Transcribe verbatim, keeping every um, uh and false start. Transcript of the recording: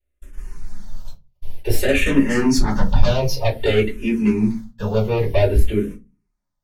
The session ends with a parents' update evening delivered by the student.